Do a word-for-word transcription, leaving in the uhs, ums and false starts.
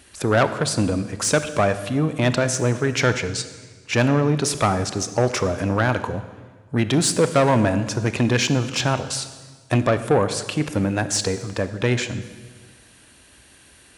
throughout Christendom except by a few anti-slavery churches, generally despised as ultra and radical, reduce their fellow men to the condition of chattels, and by force keep them in that state of degradation.